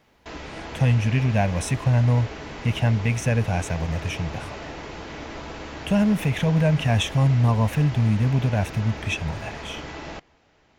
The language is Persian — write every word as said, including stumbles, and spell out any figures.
تا اینجوری رو درواسی کنن و یکم بگذره تا عصبانیتشون بخوابه. تو همین فکرها بودم که اشکان ناغافل دویده بود و رفته بود پیش مادرش.